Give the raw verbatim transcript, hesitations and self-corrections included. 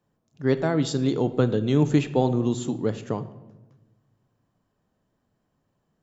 Greta recently opened a new Fishball Noodle Soup restaurant.